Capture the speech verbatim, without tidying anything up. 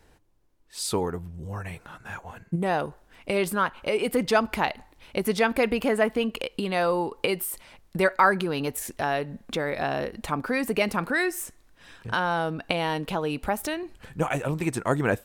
sort of warning on that one. No, it is not. It's a jump cut. It's a jump cut because I think, you know, it's, they're arguing. It's uh, Jerry, uh, Tom Cruise, again, Tom Cruise, yeah. um, and Kelly Preston. No, I, I don't think it's an argument. I